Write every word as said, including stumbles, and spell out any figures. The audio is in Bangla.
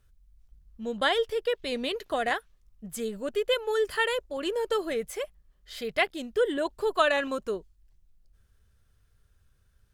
মোবাইল থেকে পেমেন্ট করা যে গতিতে মূলধারায় পরিণত হয়েছে সেটা কিন্তু লক্ষ্য করার মতো।